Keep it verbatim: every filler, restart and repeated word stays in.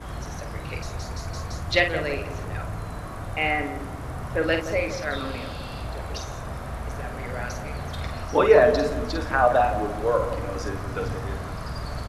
It's a separate case. Generally, it's a no. And so let's say ceremonial divorce. Is that what you're asking? Well, yeah, just just how that would work. You know, is it does it